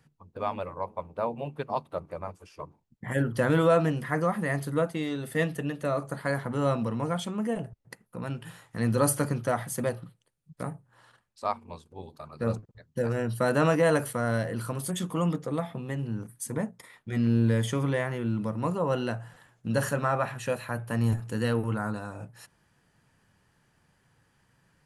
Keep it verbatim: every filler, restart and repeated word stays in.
كنت بعمل الرقم ده وممكن اكتر كمان في الشهر. حلو، بتعمله بقى من حاجة واحدة يعني. انت دلوقتي فهمت ان انت اكتر حاجة حاببها البرمجة عشان مجالك كمان، يعني دراستك انت حاسبات، صح؟ صح مظبوط، انا طب دراستي كانت حاسب. تمام، فده مجالك، فال خمستاشر كلهم بتطلعهم من الحسابات، من الشغل يعني البرمجة، ولا مدخل معاه بقى شوية حاجات تانية، تداول على